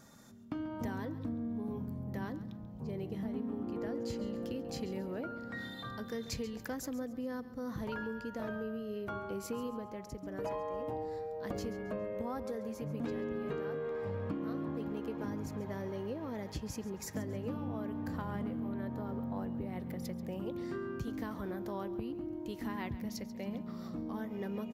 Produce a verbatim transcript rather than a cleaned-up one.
दाल, मूंग दाल यानी कि हरी मूंग की दाल छिलके छिले हुए। अगर छिलका समझ भी आप हरी मूंग की दाल में भी ऐसे ही मेथड से बना सकते हैं। अच्छी बहुत जल्दी से पक जाती है दाल। हाँ, पकने के बाद इसमें डाल देंगे और अच्छी सी मिक्स कर लेंगे। और खारे होना तो आप और भी ऐड कर सकते हैं, तीखा होना तो और भी तीखा ऐड कर सकते हैं। और नमक